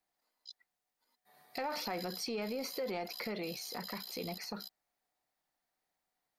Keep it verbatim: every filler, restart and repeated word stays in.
Efallai fod tuedd i ystyried cyrris ac ati'n ecsotig.